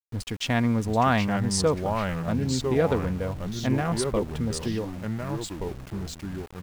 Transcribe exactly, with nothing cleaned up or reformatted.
Mister Channing was lying Channing on his sofa underneath the other window, and now spoke to Mister York. And now spoke to Mister York.